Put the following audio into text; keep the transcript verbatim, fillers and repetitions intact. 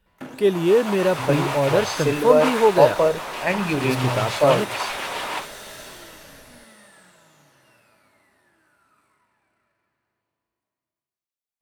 के लिए मेरा pre Think order of confirm silver, भी हो गया। copper, and इस uranium किताब का salts.